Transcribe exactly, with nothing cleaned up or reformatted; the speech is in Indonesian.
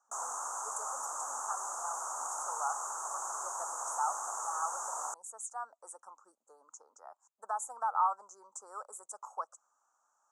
The difference between how your nails used to look when you did them yourself and now with the Mani system is a complete game changer. The best thing about Olive and June too is it's a quick